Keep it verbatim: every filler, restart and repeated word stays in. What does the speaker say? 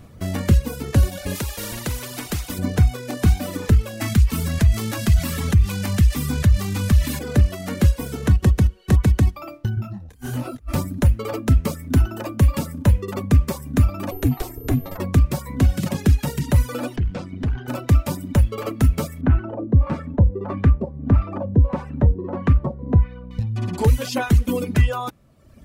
گل شمدون بیان